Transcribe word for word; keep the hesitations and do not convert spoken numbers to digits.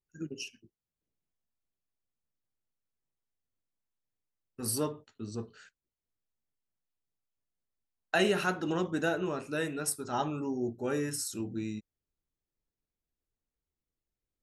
بالظبط بالظبط. اي حد مربي دقنه هتلاقي الناس بتعامله كويس.